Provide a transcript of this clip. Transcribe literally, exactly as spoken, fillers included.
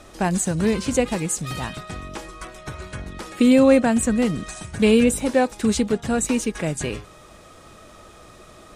방송을 시작하겠습니다. 브이오에이 방송은 매일 새벽 두 시부터 세 시까지